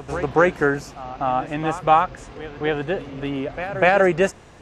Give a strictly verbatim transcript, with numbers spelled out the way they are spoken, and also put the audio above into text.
the breakers uh, in this box. We have the, the battery disc